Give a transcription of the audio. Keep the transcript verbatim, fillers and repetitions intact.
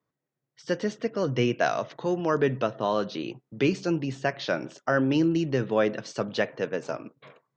Statistical data of comorbid pathology based on these sections are mainly devoid of subjectivism.